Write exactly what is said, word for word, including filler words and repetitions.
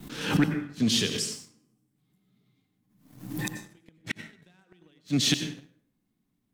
relationships. We compare that relationship